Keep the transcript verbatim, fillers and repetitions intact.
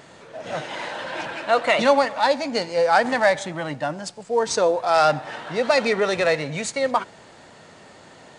Okay. You know what? I think that uh, I've never actually really done this before, so um, it might be a really good idea. You stand behind.